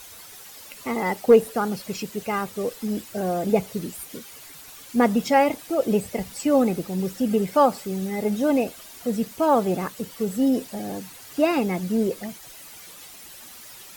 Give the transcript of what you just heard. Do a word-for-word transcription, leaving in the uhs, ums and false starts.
Eh, questo hanno specificato i, eh, gli attivisti. Ma di certo l'estrazione di combustibili fossili in una regione così povera e così eh, piena di eh,